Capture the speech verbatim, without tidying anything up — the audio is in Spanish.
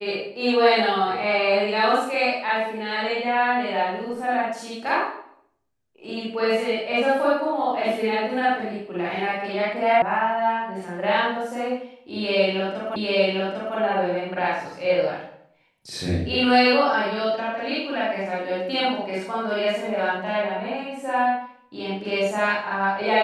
Eh, y bueno, eh, digamos que al final ella le da luz a la chica y pues eh, eso fue como el final de una película en la que ella queda embarazada, desangrándose y el otro, y el otro con la bebé en brazos, Edward. Sí. Y luego hay otra película que salió el tiempo, que es cuando ella se levanta de la mesa y empieza a... Ella